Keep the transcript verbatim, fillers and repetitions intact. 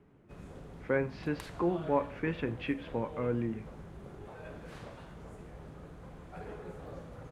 Francisco bought fish and chips for Early.